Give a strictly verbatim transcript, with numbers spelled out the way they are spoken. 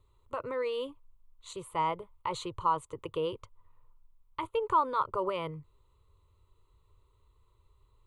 "But Marie," she said as she paused at the gate, "I think I'll not go in."